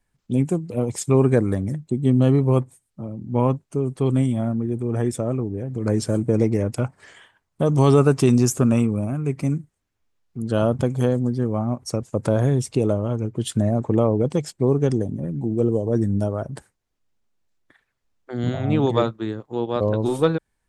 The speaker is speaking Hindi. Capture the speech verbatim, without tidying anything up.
नहीं तो एक्सप्लोर कर लेंगे, क्योंकि मैं भी बहुत अ, बहुत तो, तो नहीं है, मुझे दो ढाई साल हो गया, दो ढाई साल पहले गया था। अ, बहुत ज़्यादा चेंजेस तो नहीं हुए हैं, लेकिन जहाँ तक है मुझे वहाँ सब पता है। इसके अलावा अगर कुछ नया खुला होगा तो एक्सप्लोर कर लेंगे। गूगल बाबा जिंदाबाद। हम्म, नहीं वहाँ वो के बात भी है, वो बात है, गूगल